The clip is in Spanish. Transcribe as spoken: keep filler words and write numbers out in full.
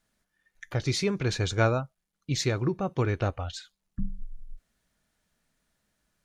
casi siempre sesgada y se agrupa por etapas.